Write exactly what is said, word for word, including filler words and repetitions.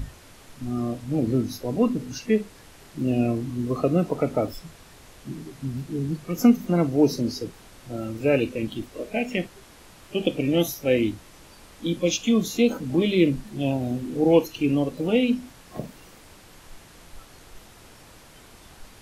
ну, люди свободны, пришли в выходной покататься. Процентов, наверное, восемьдесят взяли коньки в прокате, кто-то принес свои. И почти у всех были уродские Нортвей.